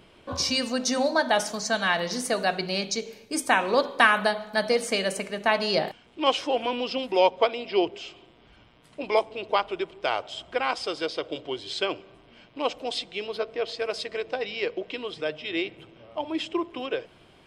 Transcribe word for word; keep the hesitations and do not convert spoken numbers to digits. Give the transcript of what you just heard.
Motivo de uma das funcionárias de seu gabinete estar lotada na terceira secretaria. Nós formamos um bloco, além de outros, um bloco com quatro deputados. Graças a essa composição, nós conseguimos a terceira secretaria, o que nos dá direito a uma estrutura.